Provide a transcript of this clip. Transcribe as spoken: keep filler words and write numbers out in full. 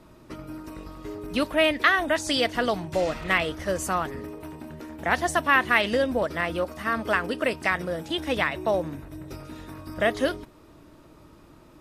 ยูเครนอ้างรัสเซียถล่มโบสถ์ในเคอร์ซอนรัฐสภาไทยเลื่อนโหวตนายกท่ามกลางวิกฤตการเมืองที่ขยายปมระทึก